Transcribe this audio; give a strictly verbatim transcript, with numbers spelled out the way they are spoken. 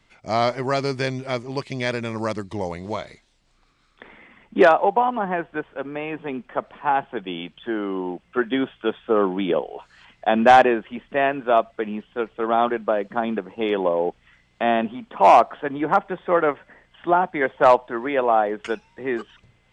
uh, rather than uh, looking at it in a rather glowing way. Yeah, Obama has this amazing capacity to produce the surreal. And that is, he stands up and he's surrounded by a kind of halo, and he talks, and you have to sort of slap yourself to realize that his